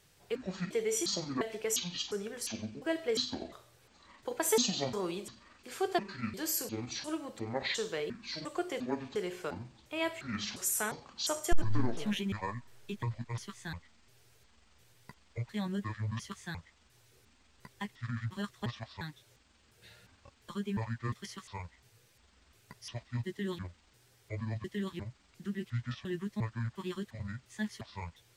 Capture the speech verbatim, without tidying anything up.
et profiter des sites d'applications disponibles sur Google Play Store. Pour passer sur Android, il faut appuyer deux secondes sur le bouton marche-veille sur le côté droit du téléphone et appuyer sur cinq, sortir de l'option générale, éteindre un sur cinq. Entrer en mode avion deux sur cinq. Activer vibreur trois sur cinq. Redémarrer quatre sur cinq. Sortir de Telorion. En dehors de Telorion, double-cliquez sur le bouton accueil pour y retourner cinq sur cinq.